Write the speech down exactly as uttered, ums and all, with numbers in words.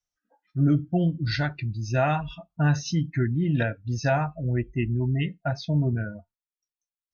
Le pont Jacques-Bizard ainsi que l'île Bizard ont été nommés à son honneur.